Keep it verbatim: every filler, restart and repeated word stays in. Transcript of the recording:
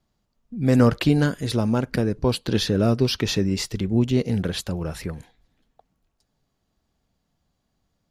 Menorquina es la marca de postres helados que se distribuye en restauración.